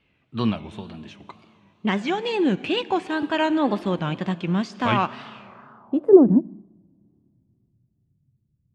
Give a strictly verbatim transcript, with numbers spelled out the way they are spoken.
どんなご相談でしょうか。ラジオネームけいこさんからのご相談をいただきました。はい、いつもラ